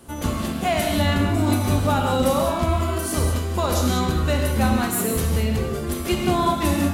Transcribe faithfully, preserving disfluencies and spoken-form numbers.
Ele é muito valoroso, pois não perca mais seu tempo e tome um